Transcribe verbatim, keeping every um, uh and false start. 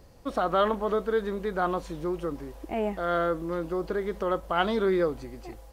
साधारण पद्धति रे जिमती धान सिझौचंती जो थरे कि तळे पानी रही जाउची किछि